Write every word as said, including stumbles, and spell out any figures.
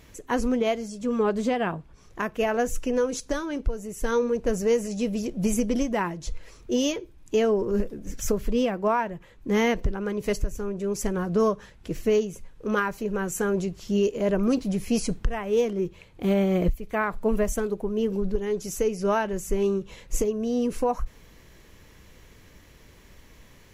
as mulheres de um modo geral, aquelas que não estão em posição, muitas vezes, de visibilidade. E eu sofri agora, né, pela manifestação de um senador que fez uma afirmação de que era muito difícil para ele é, ficar conversando comigo durante seis horas sem, sem me informar.